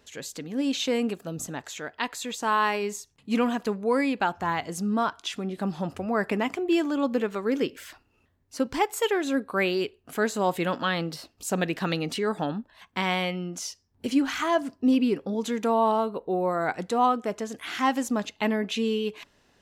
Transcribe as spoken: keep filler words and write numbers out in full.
extra stimulation, give them some extra exercise. You don't have to worry about that as much when you come home from work, and that can be a little bit of a relief. So pet sitters are great, first of all, if you don't mind somebody coming into your home. And if you have maybe an older dog or a dog that doesn't have as much energy,